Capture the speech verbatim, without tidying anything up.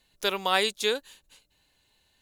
तरमाही च